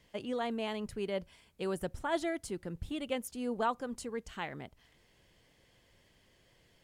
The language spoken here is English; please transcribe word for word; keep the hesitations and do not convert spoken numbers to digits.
Eli Manning tweeted, "It was a pleasure to compete against you. Welcome to retirement."